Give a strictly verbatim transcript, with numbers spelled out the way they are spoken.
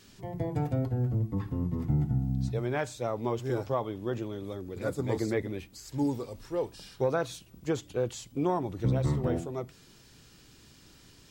See, I mean, that's how most people yeah. probably originally learned with that's it. That's the most making, making smooth approach. Well, that's just, it's normal because that's the way from up...